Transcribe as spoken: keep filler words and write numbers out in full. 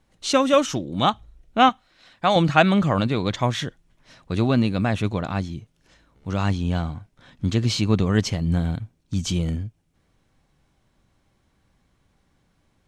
消消暑嘛，啊。然后我们台门口呢就有个超市，我就问那个卖水果的阿姨，我说阿姨呀、啊，你这个西瓜多少钱呢？一斤？